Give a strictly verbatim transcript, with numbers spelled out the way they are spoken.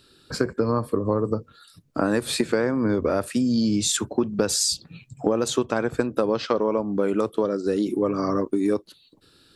عكسك تمام في الحوار ده. انا نفسي فاهم يبقى في سكوت بس، ولا صوت، عارف انت، بشر ولا موبايلات ولا زعيق ولا عربيات.